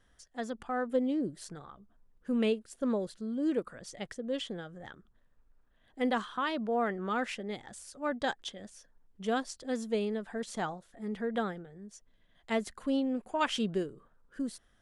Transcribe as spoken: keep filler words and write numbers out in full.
as a parvenu snob who makes the most ludicrous exhibition of them, and a high-born marchioness or duchess, just as vain of herself and her diamonds as Queen Quashyboo, who